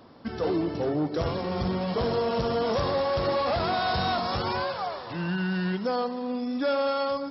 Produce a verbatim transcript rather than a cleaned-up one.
到無感。如能讓